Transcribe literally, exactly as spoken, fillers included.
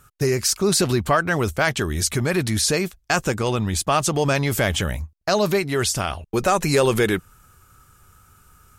They exclusively partner with factories committed to safe, ethical, and responsible manufacturing. Elevate your style without the elevated